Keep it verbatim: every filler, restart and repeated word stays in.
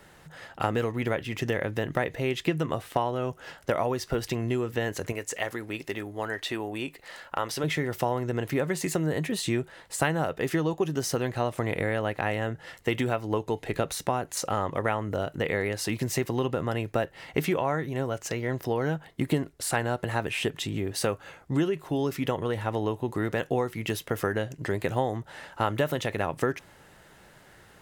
Um, it'll redirect you to their Eventbrite page. Give them a follow. They're always posting new events. I think it's every week. They do one or two a week. Um, so make sure you're following them. And if you ever see something that interests you, sign up. If you're local to the Southern California area like I am, they do have local pickup spots um, around the, the area. So you can save a little bit of money. But if you are, you know, let's say you're in Florida, you can sign up and have it shipped to you. So really cool if you don't really have a local group, or if you just prefer to drink at home. Um, definitely check it out. Virtual